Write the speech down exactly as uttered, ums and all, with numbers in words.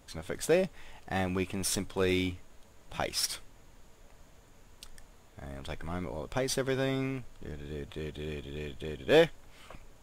Just going to fix there, and we can simply paste. And it'll take a moment while it pastes everything.